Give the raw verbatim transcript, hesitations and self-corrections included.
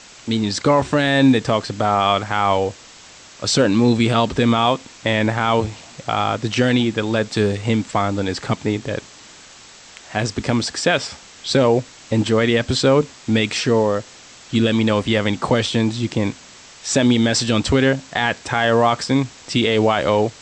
meeting his girlfriend. It talks about how a certain movie helped him out and how uh, the journey that led to him founding his company that has become a success. So enjoy the episode. Make sure you let me know if you have any questions. You can send me a message on Twitter at Ty Roxon, T A Y O